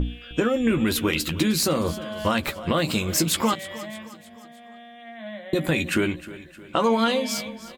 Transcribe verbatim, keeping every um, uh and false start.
There are numerous ways to do so, like liking, subscribe, a patron. Otherwise,